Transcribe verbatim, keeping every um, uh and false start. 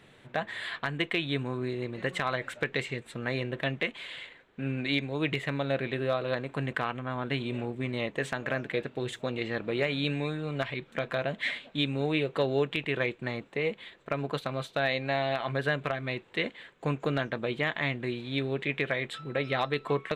అందుకే ఈ మూవీ మీద చాలా ఎక్స్పెక్టేషన్స్ ఉన్నాయి. ఎందుకంటే ఈ మూవీ డిసెంబర్లో రిలీజ్ కావాలి, కానీ కొన్ని కారణాల వల్ల ఈ మూవీని అయితే సంక్రాంతికి అయితే పోస్ట్పోన్ చేశారు భయ్య. ఈ మూవీ ఉన్న హైప్ ప్రకారం ఈ మూవీ యొక్క ఓటీటీ రైట్ని అయితే ప్రముఖ సంస్థ అయిన అమెజాన్ ప్రైమ్ అయితే కొనుక్కుందంట భయ్య. అండ్ ఈ ఓటీటీ రైట్స్ కూడా యాభై కోట్ల